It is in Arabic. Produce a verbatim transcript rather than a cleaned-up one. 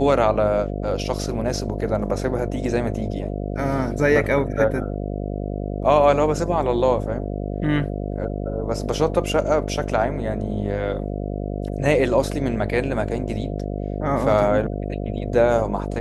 بدور على الشخص المناسب وكده، انا بسيبها تيجي زي ما تيجي يعني. اه زيك قوي في الحته دي. اه اه اللي هو بسيبها على الله، فاهم. امم بس بشطب شقة بشكل عام يعني. آه، ناقل اصلي من مكان لمكان جديد، اه اه تمام. فالمكان الجديد ده محتاج